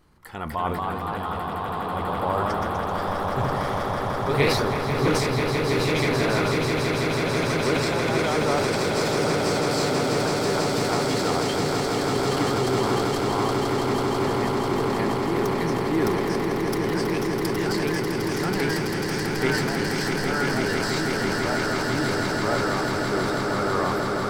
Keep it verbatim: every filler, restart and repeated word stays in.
kind of bobbing like a barge. Okay, so